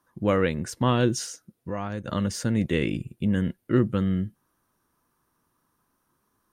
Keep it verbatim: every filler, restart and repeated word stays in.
Wearing smiles, ride on a sunny day in an urban